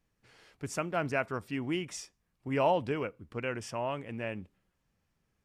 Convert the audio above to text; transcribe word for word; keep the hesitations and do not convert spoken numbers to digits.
But sometimes after a few weeks, we all do it. We put out a song and then